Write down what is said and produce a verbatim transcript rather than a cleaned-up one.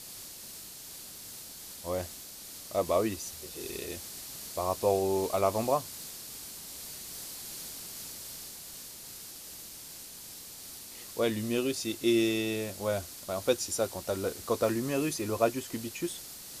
Ouais. Ah bah oui, c'est par rapport au... à l'avant-bras. Ouais, l'humérus et, et... Ouais. Ouais, en fait, c'est ça. Quand t'as le... quand t'as l'humérus et le radius cubitus,